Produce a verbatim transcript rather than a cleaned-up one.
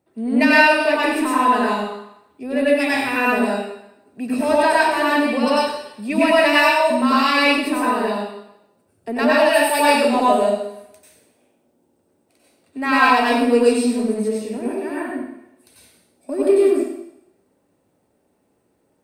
No, my future hammer. You're gonna be my hammer. Because that plan didn't work, you are now my future hammer. And now I'm gonna fight your mother. Now I'm waiting for the musician.